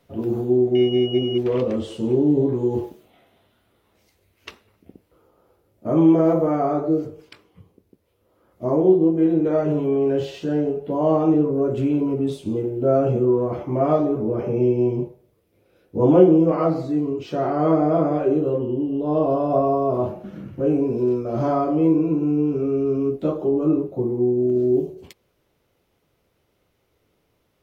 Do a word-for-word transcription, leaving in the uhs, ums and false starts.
ورسوله أما بعد أعوذ بالله من الشيطان الرجيم بسم الله الرحمن الرحيم ومن يعظم شعائر الله فإنها من تقوى القلوب